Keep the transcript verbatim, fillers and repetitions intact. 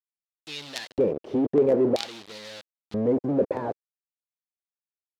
in that game, keeping everybody there, making the pass